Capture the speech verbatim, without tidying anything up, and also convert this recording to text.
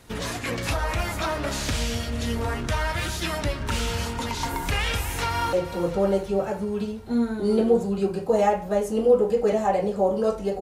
tuonekio athuri ni muthuri ungikuhe advice ni mundu ungikwira haria ni horu no tige